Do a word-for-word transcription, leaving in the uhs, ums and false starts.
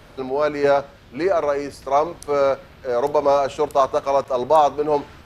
الموالية للرئيس ترامب. ربما الشرطة اعتقلت البعض منهم